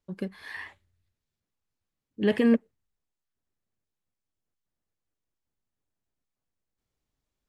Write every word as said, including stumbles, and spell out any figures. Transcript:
وكده. لكن